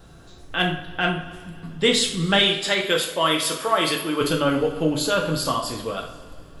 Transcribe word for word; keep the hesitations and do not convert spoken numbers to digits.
And, and this may take us by surprise if we were to know what Paul's circumstances were.